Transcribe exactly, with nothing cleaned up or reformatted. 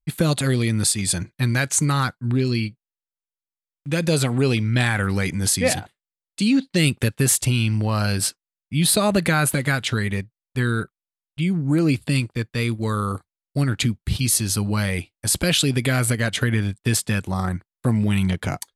we felt early in the season. And that's not really, that doesn't really matter late in the season. Yeah. Do you think that this team was, you saw the guys that got traded, they're, do you really think that they were one or two pieces away, especially the guys that got traded at this deadline, from winning a cup?